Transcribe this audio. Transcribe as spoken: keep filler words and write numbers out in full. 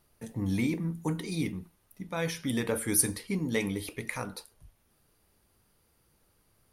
Leben und Ehen. Die Beispiele dafür sind hinlänglich bekannt.